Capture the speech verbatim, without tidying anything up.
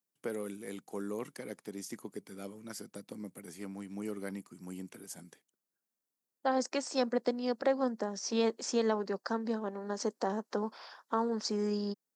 pero el, el color característico que te daba un acetato me parecía muy, muy orgánico y muy interesante. Sabes que siempre he tenido preguntas si, e- si el audio cambiaba en un acetato a un C D,